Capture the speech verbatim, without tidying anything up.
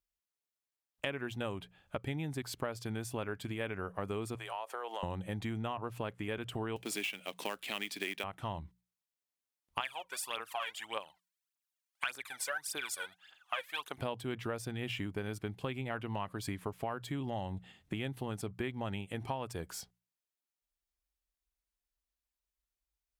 Editor's note: opinions expressed in this letter to the editor are those of the author alone and do not reflect the editorial position of Clark County Today dot com. I hope this letter finds you well. As a concerned citizen, I feel compelled to address an issue that has been plaguing our democracy for far too long: the influence of big money in politics.